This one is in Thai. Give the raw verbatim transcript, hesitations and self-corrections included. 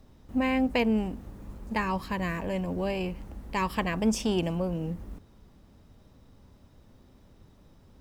แม่งเป็นดาวคณะเลยนะเว้ยดาวคณะบัญชีนะมึง